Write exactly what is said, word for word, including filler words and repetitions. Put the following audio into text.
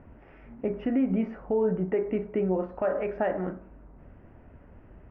Actually, this whole detective thing was quite excitement.